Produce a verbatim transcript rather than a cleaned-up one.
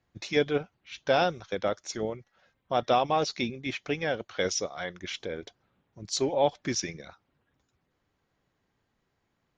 Die Stern-Redaktion war damals gegen die Springerpresse eingestellt und so auch Bissinger.